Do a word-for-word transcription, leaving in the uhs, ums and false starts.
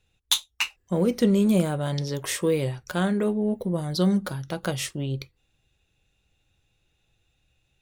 Owaitu ninye yabanije kushwera kandi obu w'okubanza omuka takashwire.